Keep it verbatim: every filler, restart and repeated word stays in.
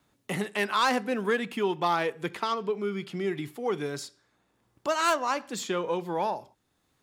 And, and I have been ridiculed by the comic book movie community for this, but I like the show overall.